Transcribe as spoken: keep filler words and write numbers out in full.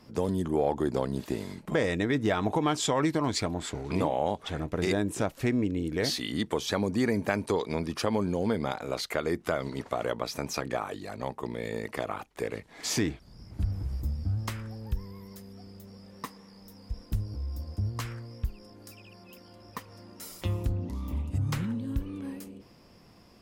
ad ogni luogo ed ogni tempo. Bene, vediamo, come al solito non siamo soli. No. C'è una presenza e, femminile. Sì, possiamo dire intanto, non diciamo il nome, ma la scaletta mi pare abbastanza gaia, no? Come carattere. Sì.